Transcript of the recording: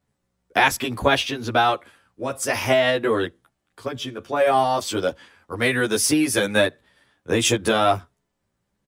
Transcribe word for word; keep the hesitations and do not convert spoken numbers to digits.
asking questions about what's ahead or clinching the playoffs or the remainder of the season, that they should uh,